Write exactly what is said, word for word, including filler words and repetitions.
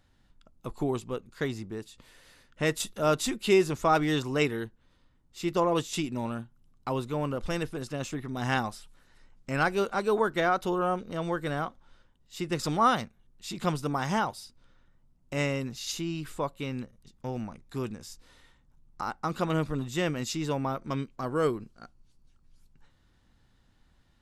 of course, but crazy bitch. Had uh, two kids, and five years later, she thought I was cheating on her. I was going to Planet Fitness down the street from my house, and I go I go work out. I told her I'm, you know, I'm working out. She thinks I'm lying. She comes to my house, and she fucking, oh my goodness. I, I'm coming home from the gym, and she's on my, my, my road.